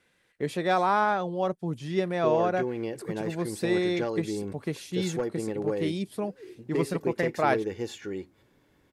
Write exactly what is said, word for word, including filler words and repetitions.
Eu chegar lá uma hora por dia, meia hora, discutir com você, porque, porque X, porque, porque Y, e você não colocar em prática.